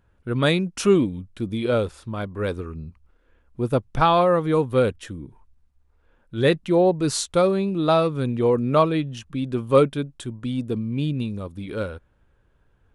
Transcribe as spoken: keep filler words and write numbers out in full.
Remain true to the earth, my brethren, with the power of your virtue. Let your bestowing love and your knowledge be devoted to be the meaning of the earth.